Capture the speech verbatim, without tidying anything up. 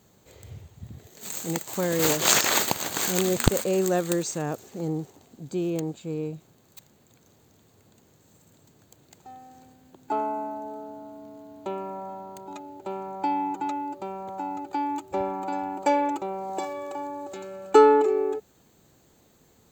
in Aquarius. And with the A levers up in D and G.